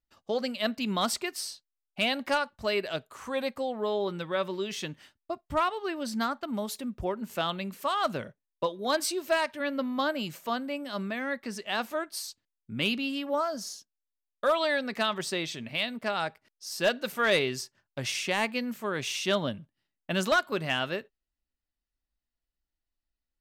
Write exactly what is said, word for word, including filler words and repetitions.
Holding empty muskets? Hancock played a critical role in the Revolution, but probably was not the most important founding father. But once you factor in the money funding America's efforts, maybe he was. Earlier in the conversation, Hancock said the phrase, a shaggin' for a shillin', and as luck would have it,